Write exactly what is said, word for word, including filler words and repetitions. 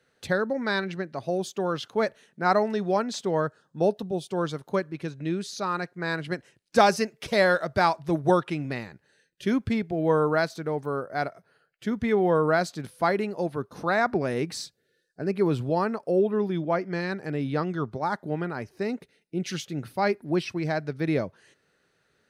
Terrible management. The whole store has quit. Not only one store, multiple stores have quit because new Sonic management doesn't care about the working man. Two people were arrested over at a, two people were arrested fighting over crab legs. I think it was one elderly white man and a younger black woman, I think. Interesting fight. Wish we had the video.